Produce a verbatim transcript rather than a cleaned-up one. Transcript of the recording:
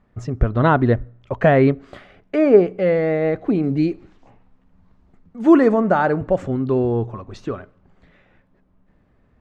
imperdonabile, ok? E eh, quindi volevo andare un po' a fondo con la questione.